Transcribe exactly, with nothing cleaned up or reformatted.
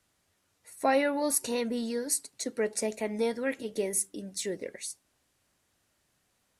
Firewalls can be used to protect a network against intruders.